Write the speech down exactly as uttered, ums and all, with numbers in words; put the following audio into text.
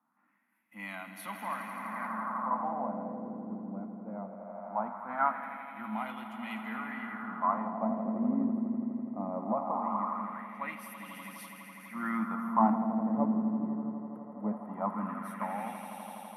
And so far, if you have trouble and you've left that like that, your mileage may vary. You can buy a bunch of these. Uh, luckily, you can replace these through the front cover here with the oven installed.